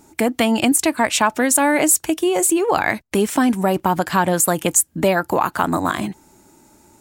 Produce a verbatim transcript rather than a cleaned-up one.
Good thing Instacart shoppers are as picky as you are. They find ripe avocados like it's their guac on the line.